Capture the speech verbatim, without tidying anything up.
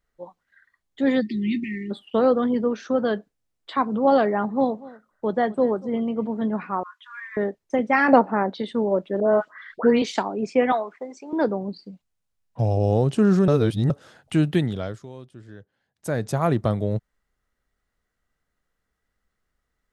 就是等于把所有东西都说的差不多了，然后我再做我自己那个部分就好了。就是在家的话，其实我觉得可以少一些让我分心的东西。哦，就是说，呃，您就是对你来说，就是在家里办公